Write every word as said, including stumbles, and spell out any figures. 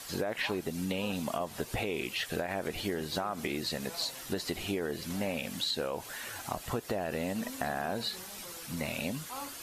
This is actually the name of the page, because I have it here as zombies and it's listed here as name. So I'll put that in as name.